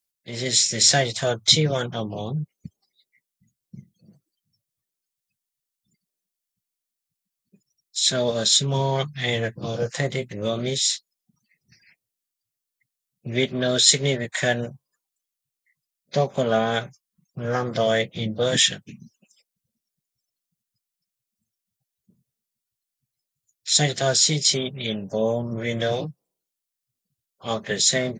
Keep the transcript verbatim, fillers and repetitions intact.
This is the site of T one hormone. So a small and orthotic vermis with no significant tocolar lambdoid inversion. Cytotoxicity in bone renal of the same